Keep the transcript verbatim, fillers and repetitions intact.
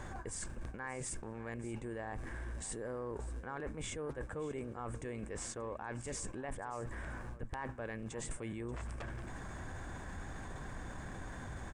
it's nice when we do that. So now let me show the coding of doing this. So I've just left out the back button just for you.